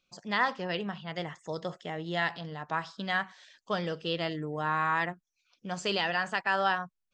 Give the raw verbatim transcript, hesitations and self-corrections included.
nada que ver, imagínate las fotos que había en la página con lo que era el lugar. No sé, le habrán sacado a...